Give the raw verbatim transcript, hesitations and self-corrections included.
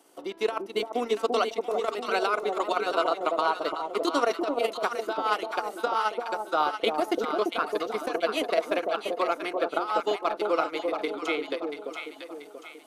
di tirarti dei pugni sotto la cintura mentre l'arbitro guarda dall'altra parte e tu dovresti incassare, incassare, incassare. E in queste circostanze non ti serve a niente essere particolarmente bravo, particolarmente intelligente.